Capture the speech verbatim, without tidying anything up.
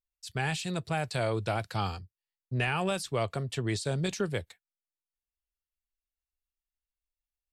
smashing the plateau dot com. Now let's welcome Teresa Mitrovic.